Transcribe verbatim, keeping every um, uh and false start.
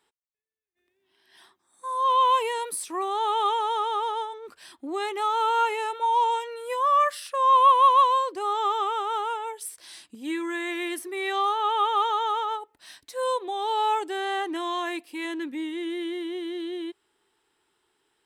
I am strong when I am on your shoulders. You raise me up to more than I can be.